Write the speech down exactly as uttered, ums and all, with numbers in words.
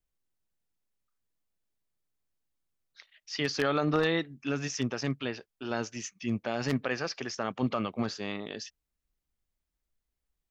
Sí, estoy hablando de las distintas empresas, las distintas empresas que le están apuntando como este, este-